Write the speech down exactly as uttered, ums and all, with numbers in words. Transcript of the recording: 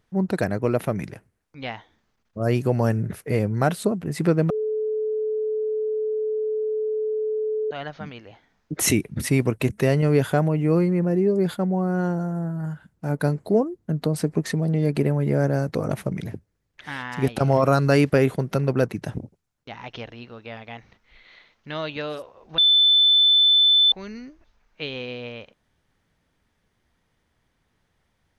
Punta Cana con la familia. Ya. Ahí como en, en marzo, a principios de marzo. Toda la familia. Sí, sí, porque este año viajamos yo y mi marido viajamos a, a Cancún, entonces el próximo año ya queremos llevar a toda la familia. Así que Ah, estamos ya. ahorrando ahí para ir juntando platita. Ya, qué rico, qué bacán. No, yo, bueno, Cancún, eh,